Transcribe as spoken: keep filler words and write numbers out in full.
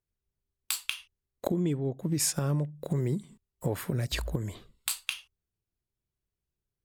kkumi bw'okubisaamu kkumi ofuna kikumi.